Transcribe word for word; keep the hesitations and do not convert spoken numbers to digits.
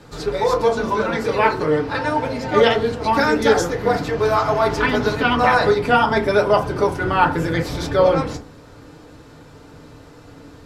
Supporters are going to water. I know, but he's got, yeah, you can't ask the question without waiting for the reply. That, but you can't make a little off-the-cuff remark as if it's just going... Well,